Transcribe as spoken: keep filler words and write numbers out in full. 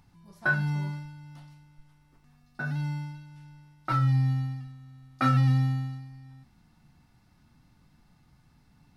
Och sen så